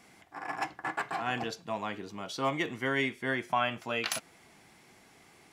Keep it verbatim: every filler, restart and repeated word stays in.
I just don't like it as much. So I'm getting very, very fine flakes.